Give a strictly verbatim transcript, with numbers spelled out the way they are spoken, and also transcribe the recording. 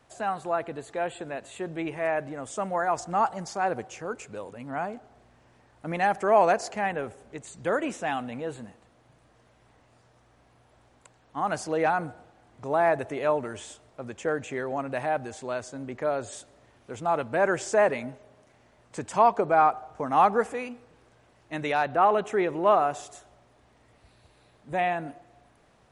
Sounds like a discussion that should be had, you know, somewhere else, not inside of a church building, right? I mean, after all, that's kind of, it's dirty sounding, isn't it? Honestly, I'm glad that the elders of the church here wanted to have this lesson, because there's not a better setting to talk about pornography and the idolatry of lust than